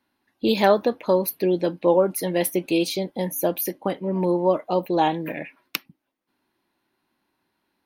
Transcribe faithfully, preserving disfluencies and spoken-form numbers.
He held the post through the board's investigation and subsequent removal of Landner.